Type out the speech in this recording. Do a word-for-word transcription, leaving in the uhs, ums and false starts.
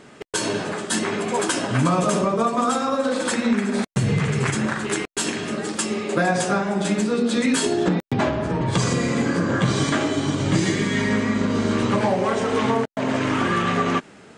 Mother, mother, mother, Jesus. Last time, Jesus, Jesus. Come on, worship the Lord.